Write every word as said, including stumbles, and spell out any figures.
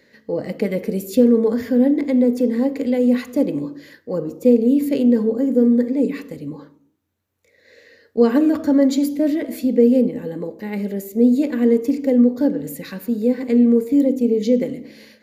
وأكد كريستيانو مؤخرا أن تين هاغ لا يحترمه، وبالتالي فإنه أيضا لا يحترمه. وعلق مانشستر في بيان على موقعه الرسمي على تلك المقابلة الصحفية المثيرة للجدل